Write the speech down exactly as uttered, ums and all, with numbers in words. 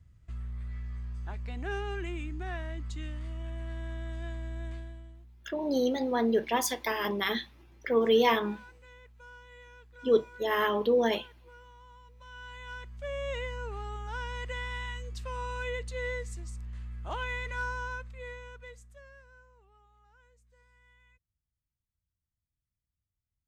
I can only imagine พรุ่งนี้มันวันหยุดราชการนะรู้หรือยังหยุดยาวด้วย